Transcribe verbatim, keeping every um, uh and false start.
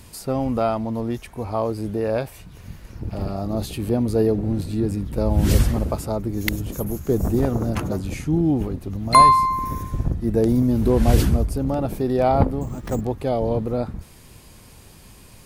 Da Monolítico House D F, uh, nós tivemos aí alguns dias então, na semana passada, que a gente acabou perdendo, né, por causa de chuva e tudo mais, e daí emendou mais no final de semana, feriado, acabou que a obra